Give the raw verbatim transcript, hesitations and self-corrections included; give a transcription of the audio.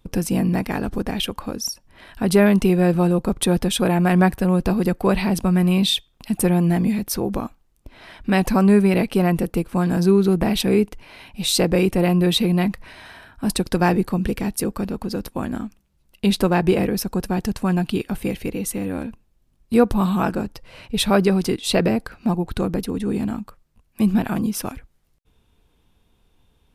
az ilyen megállapodásokhoz. A Gerontével való kapcsolata során már megtanulta, hogy a kórházba menés egyszerűen nem jöhet szóba. Mert ha a nővérek jelentették volna az úzódásait és sebeit a rendőrségnek, az csak további komplikációkat okozott volna, és további erőszakot váltott volna ki a férfi részéről. Jobb, ha hallgat, és hagyja, hogy a sebek maguktól begyógyuljanak, mint már annyiszor.